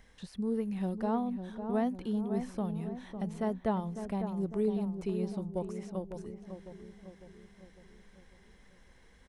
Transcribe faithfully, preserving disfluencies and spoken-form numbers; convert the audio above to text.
Smoothing her gown, went in with Sonia and sat down, scanning the brilliant tiers of boxes opposite.